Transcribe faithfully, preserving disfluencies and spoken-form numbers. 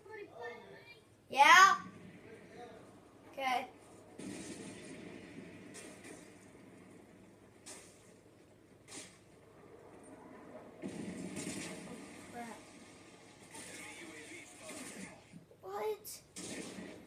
Yeah? Okay.